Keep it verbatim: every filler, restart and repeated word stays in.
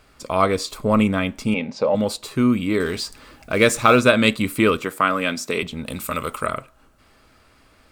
It's August twenty nineteen, so almost two years. I guess, how does that make you feel that you're finally on stage in, in front of a crowd?